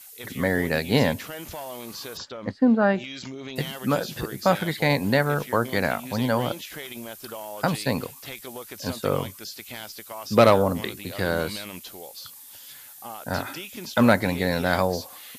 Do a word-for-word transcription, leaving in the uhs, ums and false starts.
get married again. System, it seems like use moving it, averages, for motherfuckers can't never work it out. Well, you know what? I'm single, take a look at and so, like the stochastic but I want to be because uh, I'm not going to get into that whole